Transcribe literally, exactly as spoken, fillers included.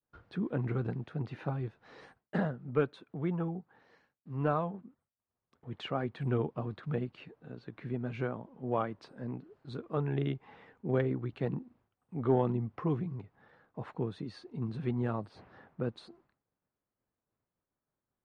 two hundred twenty-five. But we know now, we try to know how to make uh, the Cuvée Majeure white, and the only way we can go on improving, of course, is in the vineyards. But